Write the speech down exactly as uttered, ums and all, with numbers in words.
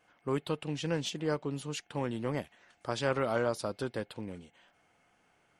로이터 통신은 시리아 군 소식통을 인용해 바샤르 알 아사드 대통령이